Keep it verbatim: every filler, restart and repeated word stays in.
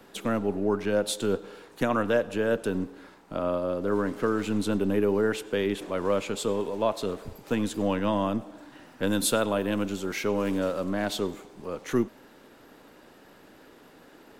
scrambled war jets to counter that jet, and uh, there were incursions into NATO airspace by Russia, so lots of things going on. And then satellite images are showing a, a massive uh, troop